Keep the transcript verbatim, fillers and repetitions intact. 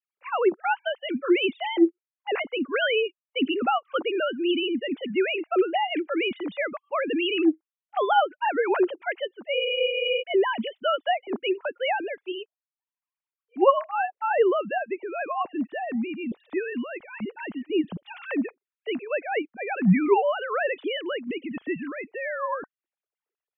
how we process information. And I think really thinking about flipping those meetings into doing some of that information share before the meeting allows everyone to participate and not just those that can think quickly on their feet. Well, I, I love that because I've often said meetings feeling like I, I just need some time to thinking like I, I gotta doodle on it, right? I can't like make a decision right there or